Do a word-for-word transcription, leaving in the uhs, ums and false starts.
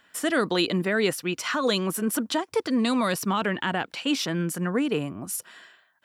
considerably in various retellings and subjected to numerous modern adaptations and readings.